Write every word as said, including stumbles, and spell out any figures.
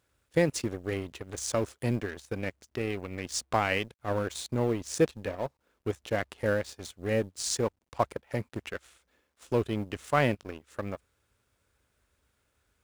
Fancy the rage of the South Enders the next day when they spied our snowy citadel, with Jack Harris's red silk pocket handkerchief floating defiantly from the